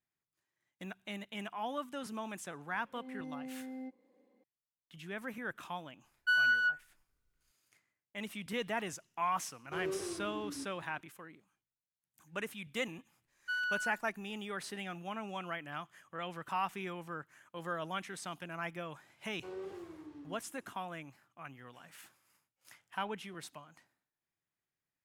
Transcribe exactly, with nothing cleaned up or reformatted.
In, in, in all of those moments that wrap up your life, did you ever hear a calling on your life? And if you did, that is awesome, and I'm so, so happy for you. But if you didn't, let's act like me and you are sitting on one-on-one right now, or over coffee, over, over a lunch or something, and I go, hey, what's the calling on your life? How would you respond?